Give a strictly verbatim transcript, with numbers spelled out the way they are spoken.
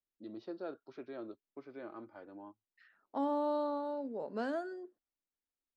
你们现在不是这样的，不是这样安排的吗？哦，我们